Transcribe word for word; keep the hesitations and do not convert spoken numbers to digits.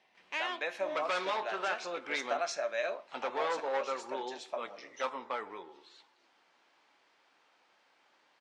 També feu but by multilateral agreement and the world order rules are governed by rules.